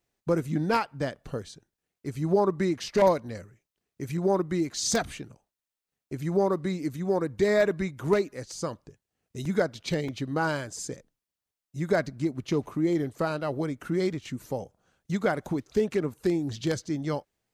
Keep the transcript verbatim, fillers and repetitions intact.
But if you're not that person, if you want to be extraordinary, if you want to be exceptional, if you want to be, if you want to dare to be great at something, then you got to change your mindset. You got to get with your creator and find out what he created you for. You got to quit thinking of things just in your